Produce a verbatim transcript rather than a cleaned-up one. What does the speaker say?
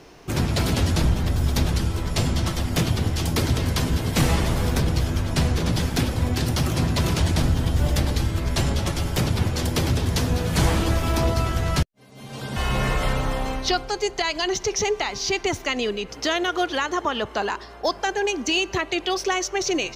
Satyajit diagnostic centre CT scan unit Joynagar Radhaballavtala অত্যাধুনিক G thirty two slice মেশিনে